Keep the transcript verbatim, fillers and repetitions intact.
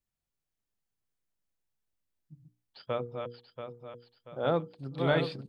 Krass, krass, krass. Ja, gleich,